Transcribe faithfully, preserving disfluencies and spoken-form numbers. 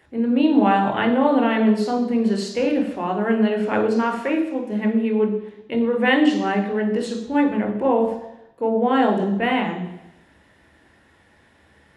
In the meanwhile, I know that I am in some things a state of father, and that if I was not faithful to him, he would, in revenge-like or in disappointment or both, go wild and bad.